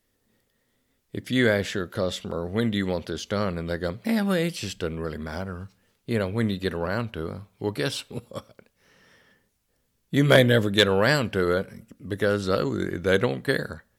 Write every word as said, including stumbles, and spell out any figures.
If you ask your customer, when do you want this done? And they go, yeah, well, it just doesn't really matter. You know, when you get around to it. Well, guess what? You may never get around to it because oh, they don't care.